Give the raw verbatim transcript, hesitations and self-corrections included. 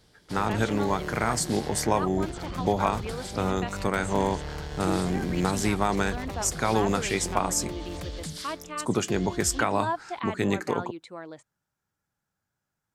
Nádhernú a krásnu oslavu Boha, ktorého nazývame skalou našej spásy. Skutočne Boh je skala, Boh je niekto okolo